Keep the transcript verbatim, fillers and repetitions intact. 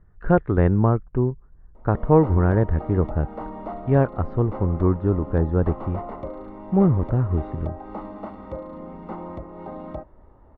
বিখ্যাত লেণ্ডমাৰ্কটো কাঠৰ ঘোঁৰাৰে ঢাকি ৰখাত ইয়াৰ আচল সৌন্দৰ্য লুকাই যোৱা দেখি মই হতাশ হৈছিলোঁ।